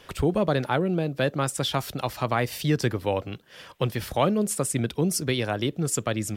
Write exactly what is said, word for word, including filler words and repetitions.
Oktober bei den Ironman-Weltmeisterschaften auf Hawaii Vierte geworden. Und wir freuen uns, dass sie mit uns über ihre Erlebnisse bei diesem